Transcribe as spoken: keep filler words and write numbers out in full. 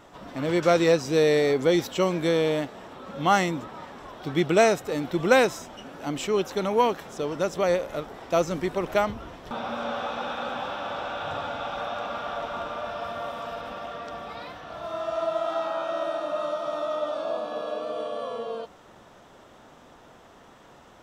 And everybody has a very strong uh, mind to be blessed and to bless. I'm sure it's going to work. So that's why a thousand people come.